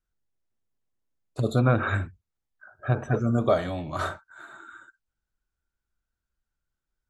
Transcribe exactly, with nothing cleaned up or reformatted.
它真的它它真的管用吗？